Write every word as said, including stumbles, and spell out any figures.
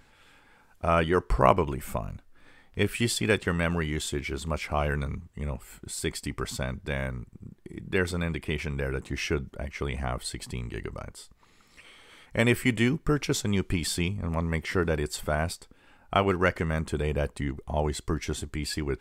uh, you're probably fine. If you see that your memory usage is much higher than, you know, sixty percent, then there's an indication there that you should actually have sixteen gigabytes. And if you do purchase a new P C and want to make sure that it's fast, I would recommend today that you always purchase a P C with